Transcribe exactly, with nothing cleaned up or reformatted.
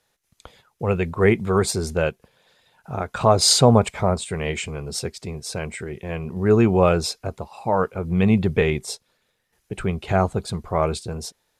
one of the great verses that uh, caused so much consternation in the sixteenth century and really was at the heart of many debates between Catholics and Protestants